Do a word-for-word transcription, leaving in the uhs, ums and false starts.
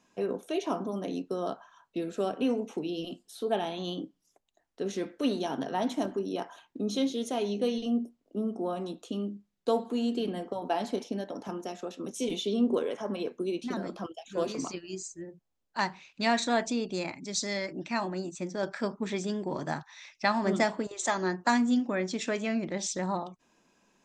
有非常重的一个，比如说利物浦音、苏格兰音都是不一样的，完全不一样。你甚至在一个英英国，你听都不一定能够完全听得懂他们在说什么，即使是英国人，他们也不一定听得懂他们在说什么。有意思，有意思。啊，你要说到这一点，就是你看我们以前做的客户是英国的，然后我们在嗯会议上呢，当英国人去说英语的时候，